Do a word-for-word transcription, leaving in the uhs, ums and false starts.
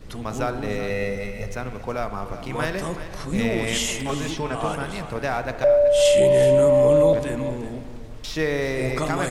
מזל יצאנו בכל המאבקים האלה. עוד איזשהו נתון מעניין, אתה יודע, עד הקה... שכמה